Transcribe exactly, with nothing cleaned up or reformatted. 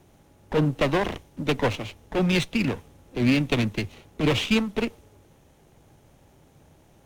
contador de cosas, con mi estilo, evidentemente, pero siempre